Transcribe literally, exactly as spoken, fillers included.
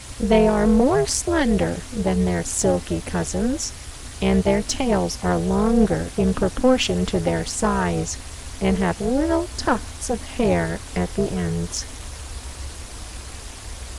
They are more slender than their silky cousins, and their tails are longer in proportion to their size and have little tufts of hair at the ends.